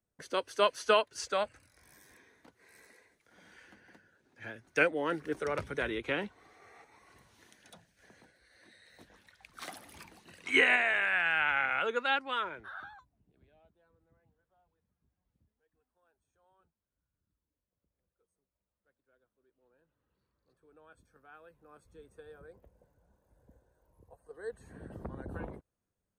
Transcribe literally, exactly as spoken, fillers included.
Stop, stop, stop, stop. Okay, don't whine. Lift the rod up for Daddy, okay? Yeah! Look at that one! Here we are down in the Rangi River with regular client Sean. Got some Bracky drag off a little bit more, man. Onto a nice Trevally, nice G T, I think. Off the bridge on our crank.